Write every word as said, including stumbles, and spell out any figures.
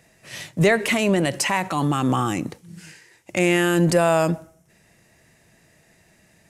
there came an attack on my mind. And uh,